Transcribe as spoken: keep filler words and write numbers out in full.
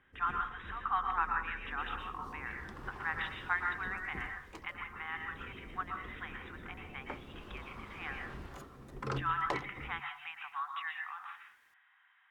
John was the so-called property of Joshua Aubert, a French card-swearing man, and when man would hit one of his slaves with anything he could get in his hands. John and his companion